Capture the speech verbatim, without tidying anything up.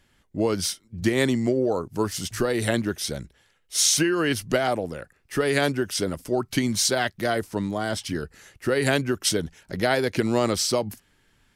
was Danny Moore versus Trey Hendrickson. Serious battle there. Trey Hendrickson, a fourteen-sack guy from last year. Trey Hendrickson, a guy that can run a sub